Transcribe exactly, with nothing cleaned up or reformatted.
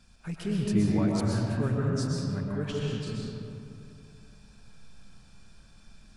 I came to you, wise man, for an answer to my questions.